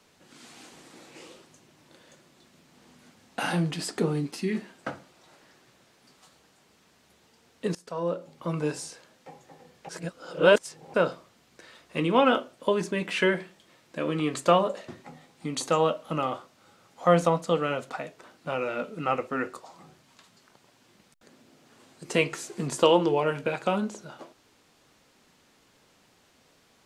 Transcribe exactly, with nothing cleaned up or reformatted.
I'm just going to install it on this skillet. So, and you want to always make sure that when you install it, you install it on a horizontal run of pipe, not a not a vertical. The tank's installed and the water's back on, so